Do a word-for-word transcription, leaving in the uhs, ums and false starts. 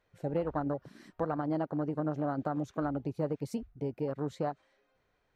febrero, cuando por la mañana, como digo, nos levantamos con la noticia de que sí, de que Rusia